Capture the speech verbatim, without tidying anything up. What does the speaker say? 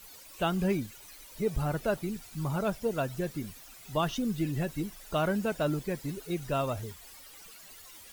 चांधई हे भारतातील महाराष्ट्र राज्यातील वाशिम जिल्ह्यातील कारंजा तालुक्यातील एक गाव आहे.